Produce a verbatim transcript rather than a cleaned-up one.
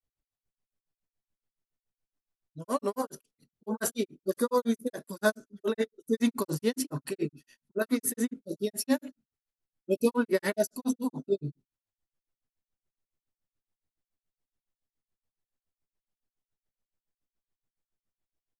No, no, es que, ¿cómo así? Es que vos viste las cosas, no le viste sin conciencia, ¿o qué? ¿No las viste sin conciencia? No te obligas a hacer las cosas, ¿o qué?